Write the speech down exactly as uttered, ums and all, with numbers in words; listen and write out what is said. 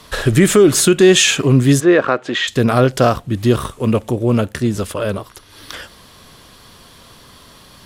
Wie fühlst du dich und wie sehr hat sich der Alltag mit dir unter Corona-Krise verändert?